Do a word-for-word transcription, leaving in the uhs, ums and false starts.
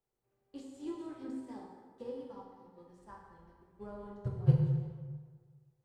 Isildur himself gave our people the sapling that would grow into the white tree.